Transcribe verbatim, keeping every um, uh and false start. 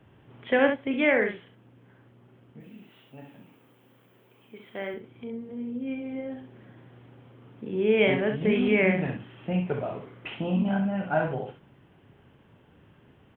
Show us the years. What are you sniffing? You said, in the year. Yeah, that's the year. If you even think about peeing on that, I will